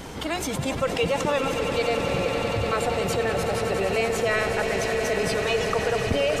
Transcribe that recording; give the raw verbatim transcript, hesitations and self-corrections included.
Quiero insistir porque ya sabemos que quieren más atención a los casos de violencia, atención al servicio médico, pero ¿qué es